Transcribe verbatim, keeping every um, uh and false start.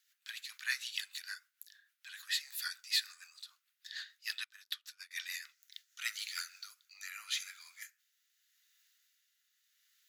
parecchio predichi anche là. Per questo infatti sono venuto. E andrò per tutta la Galilea, predicando nelle loro sinagoghe.